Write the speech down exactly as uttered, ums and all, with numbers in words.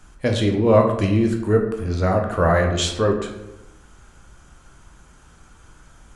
As he looked, the youth gripped his outcry at his throat.